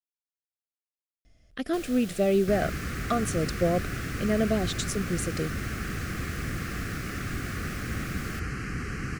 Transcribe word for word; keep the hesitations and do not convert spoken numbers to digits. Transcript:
"I can't read very well," answered Bob in unabashed simplicity.